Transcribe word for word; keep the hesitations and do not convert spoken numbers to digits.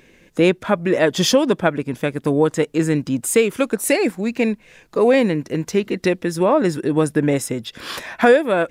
they public uh, to show the public, in fact, that the water is indeed safe. Look, it's safe. We can go in and, and take a dip as well, is was the message. However,